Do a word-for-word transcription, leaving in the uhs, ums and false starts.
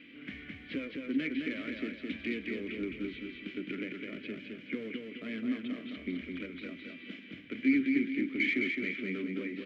So the next day I said, dear George, who was the director, I said, George, I am not asking for close-ups, but do you think you could shoot me from the waist